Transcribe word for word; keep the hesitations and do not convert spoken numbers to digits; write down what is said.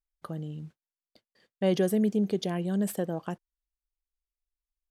کنیم و اجازه میدیم که جریان صداقت